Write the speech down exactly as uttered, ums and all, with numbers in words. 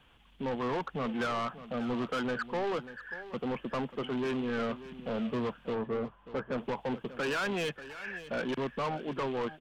новые окна для музыкальной школы, потому что там, к сожалению, было все уже в совсем плохом состоянии, и вот нам удалось